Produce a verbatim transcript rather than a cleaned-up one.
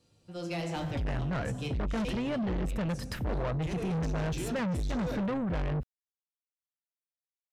Klockan tre blir istället två, vilket innebär att svenskarna förlorar en